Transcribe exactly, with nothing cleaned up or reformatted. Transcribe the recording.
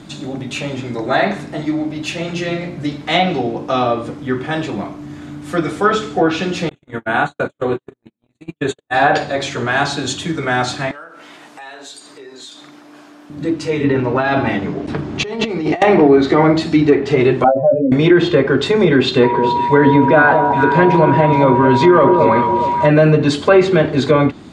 You will be changing the length, and you will be changing the angle of your pendulum. For the first portion, changing your mass, that's relatively easy. Just add extra masses to the mass hanger as is dictated in the lab manual. Changing the angle is going to be dictated by having a meter stick or two meter stick where you've got the pendulum hanging over a zero point, and then the displacement is going to